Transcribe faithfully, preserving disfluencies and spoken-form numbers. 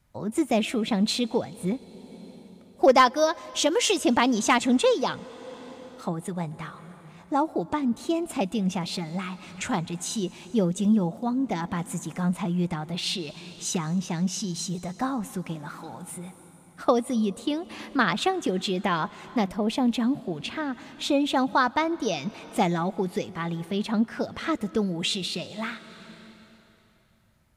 猴子在树上吃果子。虎大哥，什么事情把你吓成这样？猴子问道。老虎半天才定下神来，喘着气，又惊又慌地把自己刚才遇到的事详详细细地告诉给了猴子。猴子一听，马上就知道那头上长虎叉、身上画斑点、在老虎嘴巴里非常可怕的动物是谁啦。